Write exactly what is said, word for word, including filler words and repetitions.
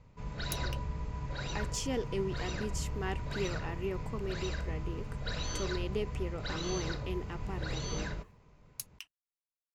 Achiel ewi abich mar piero ariyo komedi pradek to mede piero ang'wen en apar gaboro.